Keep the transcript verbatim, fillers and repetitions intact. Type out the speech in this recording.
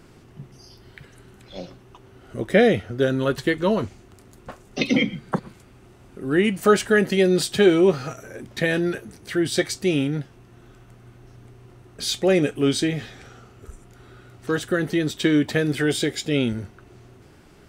Okay, then let's get going. Read First Corinthians two, ten through sixteen. Explain it, Lucy. First Corinthians two, ten through sixteen.